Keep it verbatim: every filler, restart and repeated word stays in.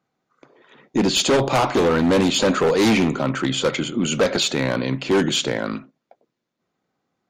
It is still popular in many Central Asian countries such as Uzbekistan and Kyrgyzstan.